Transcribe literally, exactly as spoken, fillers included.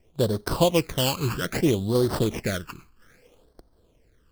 that a cover count is actually a really safe strategy.